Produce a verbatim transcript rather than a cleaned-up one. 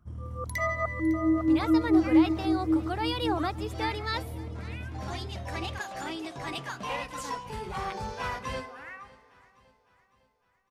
皆様のご来店を心よりお待ちしております。子犬子猫子犬子猫ペットショップランラブ